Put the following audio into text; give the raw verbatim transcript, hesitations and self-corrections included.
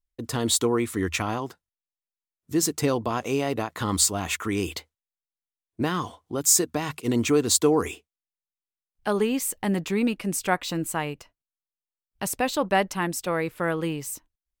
bedtime story for your child? Visit talebotai.com slash create. Now, let's sit back and enjoy the story. Elise and the Dreamy Construction Site. A special bedtime story for Elise.